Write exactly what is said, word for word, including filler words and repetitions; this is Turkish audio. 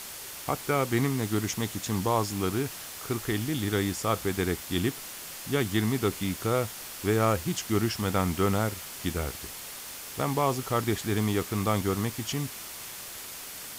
Hatta benimle görüşmek için bazıları kırk elli lirayı sarf ederek gelip ya yirmi dakika veya hiç görüşmeden döner giderdi. Ben bazı kardeşlerimi yakından görmek için